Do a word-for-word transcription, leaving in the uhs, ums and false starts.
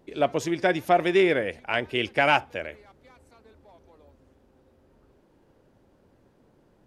la possibilità di far vedere anche il carattere